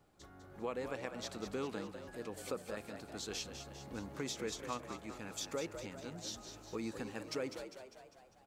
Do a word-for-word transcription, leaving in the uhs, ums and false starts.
Whatever happens to the building, it'll flip back into position. In pre-stressed concrete, you can have straight tendons, or you can have draped